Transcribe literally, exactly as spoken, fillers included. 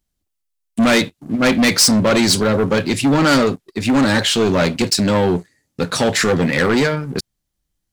might might make some buddies, whatever. But if you want to, if you want to actually like get to know the culture of an area,